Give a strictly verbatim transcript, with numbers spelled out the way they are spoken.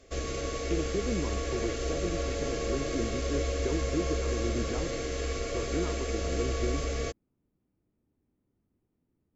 In a given month, over seventy percent of LinkedIn users don't visit other leading job sites. So if you're not looking on LinkedIn,